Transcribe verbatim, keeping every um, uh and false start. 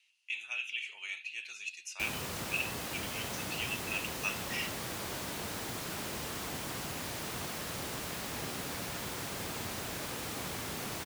Inhaltlich orientierte sich die Zeitschrift Film- und Filmsatire panoramisch.